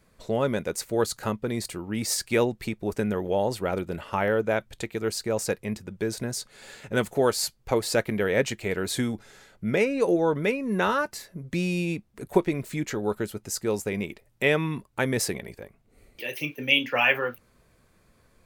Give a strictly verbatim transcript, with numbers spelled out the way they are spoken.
deployment that's forced companies to reskill people within their walls rather than hire that particular skill set into the business. And of course, post-secondary educators who may or may not be equipping future workers with the skills they need. Am I missing anything? I think the main driver of